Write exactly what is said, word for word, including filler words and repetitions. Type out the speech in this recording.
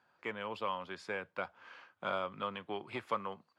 Kenen osa on siis se, että ne on niin kuin hiffannut